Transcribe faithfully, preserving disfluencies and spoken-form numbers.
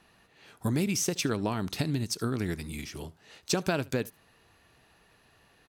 Or maybe set your alarm ten minutes earlier than usual. Jump out of bed